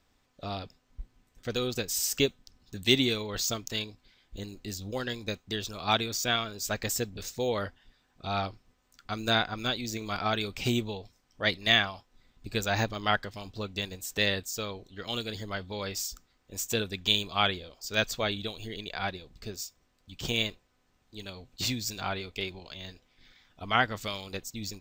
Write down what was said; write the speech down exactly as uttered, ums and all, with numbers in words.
uh, for those that skip the video or something and is warning that there's no audio sound, it's like I said before, uh, I'm not I'm not using my audio cable right now because I have my microphone plugged in instead, so you're only going to hear my voice instead of the game audio. So that's why you don't hear any audio, because you can't, you know, use an audio cable and a microphone that's using